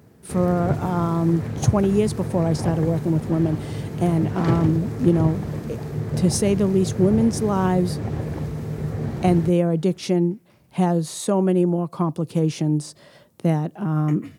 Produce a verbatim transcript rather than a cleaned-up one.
For um, twenty years before I started working with women. And, um, you know, to say the least, women's lives and their addiction has so many more complications that um,